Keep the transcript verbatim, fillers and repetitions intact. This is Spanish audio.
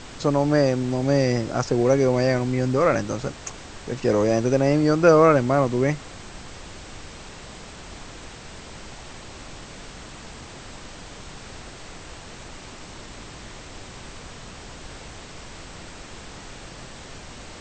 eso no me, no me asegura que yo me vaya a ganar un millón de dólares. Entonces, yo quiero obviamente tener un millón de dólares, hermano, ¿tú qué?